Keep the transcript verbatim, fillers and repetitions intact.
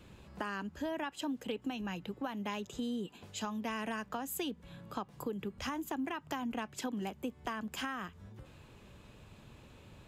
ตามเพื่อรับชมคลิปใหม่ๆทุกวันได้ที่ช่องดารากอสซิปขอบคุณทุกท่านสำหรับการรับชมและติดตามค่ะ